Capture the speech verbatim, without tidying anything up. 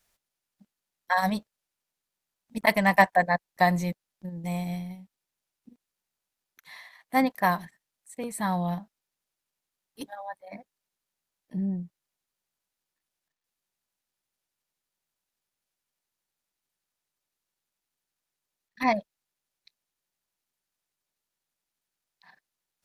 あ、み見たくなかったなって感じね。何か、せいさんは今まで、うん、はい。